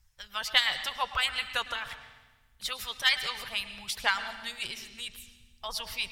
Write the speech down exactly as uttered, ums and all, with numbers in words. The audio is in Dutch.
waarschijnlijk toch wel pijnlijk dat daar zoveel tijd overheen moest gaan. Want nu is het niet alsof je